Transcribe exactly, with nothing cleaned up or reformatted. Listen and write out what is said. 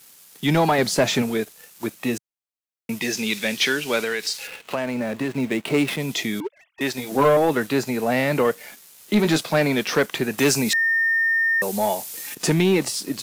You know my obsession with, with Disney, Disney adventures, whether it's planning a Disney vacation to Disney World or Disneyland, or even just planning a trip to the Disney Mall. To me, it's it's